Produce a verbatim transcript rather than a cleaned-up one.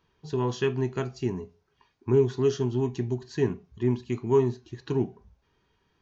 волшебной картины. Мы услышим звуки букцин, римских воинских труб.